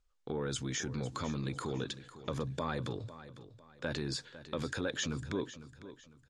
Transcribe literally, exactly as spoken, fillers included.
or as we should more commonly call it, of a Bible, that is, of a collection of books